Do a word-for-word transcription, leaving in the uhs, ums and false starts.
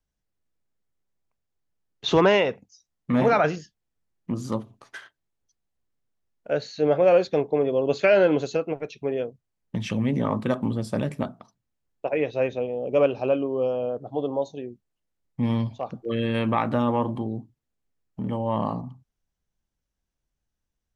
بس هو مات. محمود عبد مات. العزيز. بالظبط. بس محمود عبد العزيز كان كوميدي برضه، بس فعلا المسلسلات ما كانتش كوميدي قوي. كان كوميديا، قلت لك مسلسلات لا. صحيح صحيح صحيح، جبل الحلال ومحمود المصري. مم. صح. وبعدها برضو اللي هو